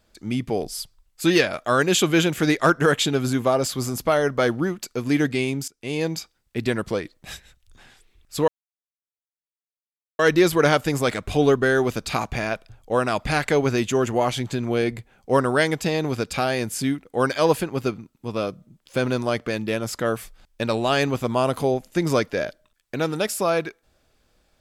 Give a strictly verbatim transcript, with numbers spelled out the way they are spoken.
Meeples. So yeah, our initial vision for the art direction of Zoo Vadis was inspired by Root of Leder Games and a dinner plate. So our ideas were to have things like a polar bear with a top hat, or an alpaca with a George Washington wig, or an orangutan with a tie and suit, or an elephant with a with a feminine-like bandana scarf, and a lion with a monocle, things like that. And on the next slide,